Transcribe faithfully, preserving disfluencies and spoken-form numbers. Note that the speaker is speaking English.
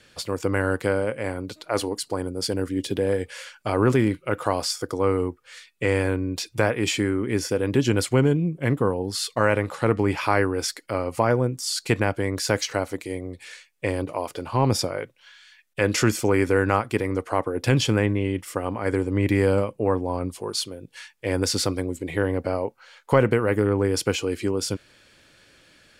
North America, and as we'll explain in this interview today, uh, really across the globe. And that issue is that Indigenous women and girls are at incredibly high risk of violence, kidnapping, sex trafficking, and often homicide. And truthfully, they're not getting the proper attention they need from either the media or law enforcement. And this is something we've been hearing about quite a bit regularly, especially if you listen